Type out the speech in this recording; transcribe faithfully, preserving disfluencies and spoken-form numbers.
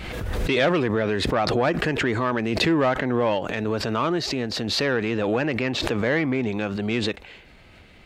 The Everly Brothers brought white country harmony to rock and roll, and with an honesty and sincerity that went against the very meaning of the music.